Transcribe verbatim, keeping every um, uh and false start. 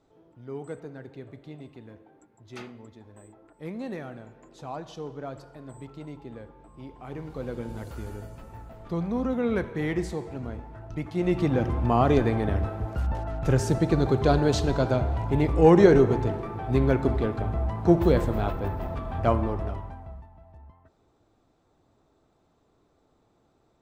ലോകത്തെ നടുക്കിയ bikini killer jail മോചിതനായി. എങ്ങനെയാണ് ചാൾസ് ശോഭരാജ് എന്ന ബിക്കിനി കില്ലർ ഈ അരും കൊലകൾ നടത്തിയത്? തൊണ്ണൂറുകളിലെ പേടി സ്വപ്നമായി ബിക്കിനി കില്ലർ മാറിയതെങ്ങനെയാണ്? ത്രസിപ്പിക്കുന്ന കുറ്റാന്വേഷണ കഥ ഇനി ഓഡിയോ രൂപത്തിൽ നിങ്ങൾക്കും കേൾക്കാം. കുക്കു എഫ് എം ആപ്പിൽ ഡൗൺലോഡ് നൗ.